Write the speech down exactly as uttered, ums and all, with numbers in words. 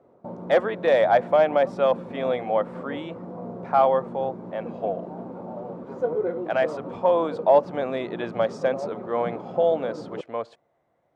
Every day I find myself feeling more free, powerful, and whole. And I suppose ultimately it is my sense of growing wholeness which most